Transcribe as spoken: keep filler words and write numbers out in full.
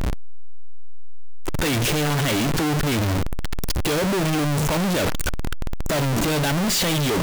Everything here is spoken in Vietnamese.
Tỳ kheo hãy tu thiền, chớ buông lung phóng dật, tầm chơ đắm say dục,